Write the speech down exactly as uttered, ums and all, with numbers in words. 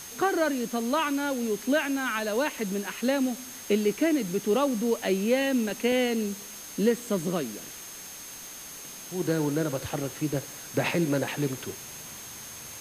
قرر يطلعنا ويطلعنا على واحد من أحلامه اللي كانت بتراوده أيام ما كان لسه صغير. هو ده واللي أنا بتحرك فيه ده ده حلم أنا حلمته.